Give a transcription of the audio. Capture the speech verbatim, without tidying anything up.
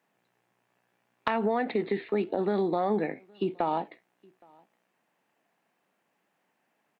I wanted to sleep a little longer, he thought.